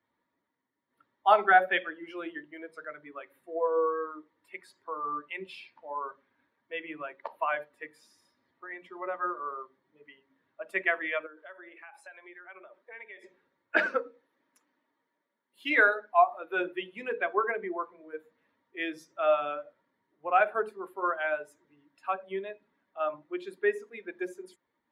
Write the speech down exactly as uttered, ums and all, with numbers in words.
On graph paper, usually your units are going to be like four ticks per inch, or maybe like five ticks per inch or whatever, or maybe a tick every other, every half centimeter. I don't know. In any case, here, uh, the, the unit that we're going to be working with is uh, what I've heard to refer as the tut unit, um, which is basically the distance